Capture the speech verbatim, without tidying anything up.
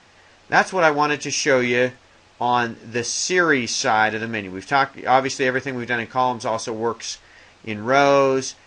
That's what I wanted to show you on the series side of the menu. We've talked, obviously everything we've done in columns also works in rows.